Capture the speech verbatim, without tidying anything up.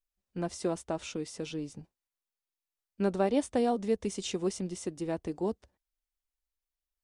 на всю оставшуюся жизнь. На дворе стоял две тысячи восемьдесят девятый год,